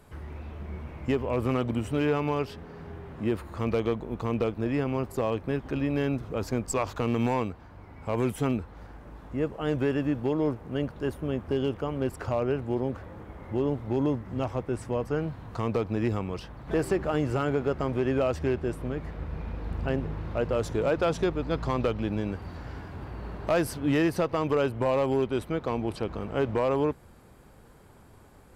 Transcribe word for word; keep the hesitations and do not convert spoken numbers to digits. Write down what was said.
Եվ արձանագրությունների համար եւ քանդակների համար ծաղիկներ կլինեն, այսինքն ծաղկանման հավերության եւ այն վերևի բոլոր մենք տեսնում ենք տեղեր կան մեծ քարեր, որոնք որոնք բոլոր նախատեսված են քանդակների համար։ Տեսեք այն զանգակատան վերևի աչքերը տեսնում եք, այն այդ աչքերը, այդ աչքերը պետք է քանդակ լինեն։ Այս երեսատան վրա այս բարավորը տեսնում եք ամբողջական, այդ բարավորը